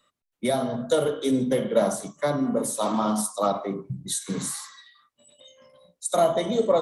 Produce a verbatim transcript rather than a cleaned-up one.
yang terintegrasikan bersama strategi bisnis. Strategi operasi